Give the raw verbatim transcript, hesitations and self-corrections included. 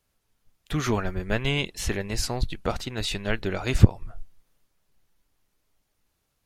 Toujours la même année, c'est la naissance du Parti national de la Réforme.